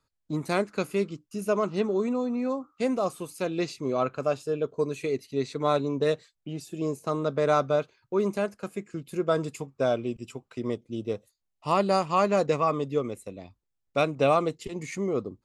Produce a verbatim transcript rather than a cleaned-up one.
İnternet kafeye gittiği zaman hem oyun oynuyor hem de asosyalleşmiyor. Arkadaşlarıyla konuşuyor, etkileşim halinde bir sürü insanla beraber. O internet kafe kültürü bence çok değerliydi, çok kıymetliydi. Hala hala devam ediyor mesela. Ben devam edeceğini düşünmüyordum.